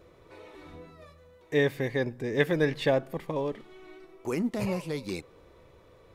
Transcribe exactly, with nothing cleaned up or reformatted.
F, gente. F en el chat, por favor. Cuentan las leyendas.